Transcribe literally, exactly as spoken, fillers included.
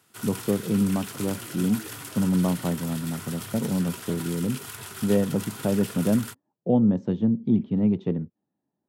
Doktor Amy McCluskey'in sunumundan faydalandım arkadaşlar. Onu da söyleyelim. Ve vakit kaybetmeden on mesajın ilkine geçelim.